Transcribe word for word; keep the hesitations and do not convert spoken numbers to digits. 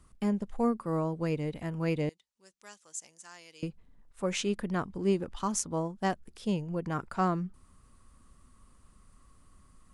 And the poor girl waited and waited, with breathless anxiety, for she could not believe it possible that the king would not come.